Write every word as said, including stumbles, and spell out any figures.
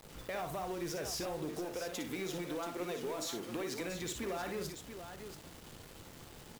É a valorização do cooperativismo e do agronegócio, dois grandes pilares